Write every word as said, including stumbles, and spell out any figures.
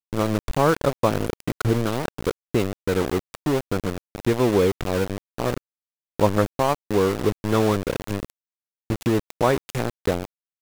and on the part of Violet she could not but think that it was cruel for him to give away part of his heart, while her thoughts were with no one but him, and she was quite cast down.